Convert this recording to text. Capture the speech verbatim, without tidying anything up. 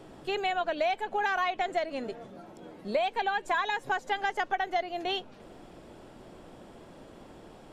కి మేము ఒక లేఖ కూడా రాయటం జరిగింది. లేఖలో చాలా స్పష్టంగా చెప్పడం జరిగింది.